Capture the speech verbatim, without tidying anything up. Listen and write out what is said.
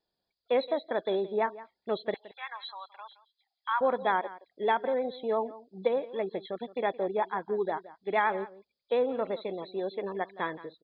Esta estrategia nos permite a nosotros abordar la prevención de la infección respiratoria aguda, grave, en los recién nacidos y en los lactantes.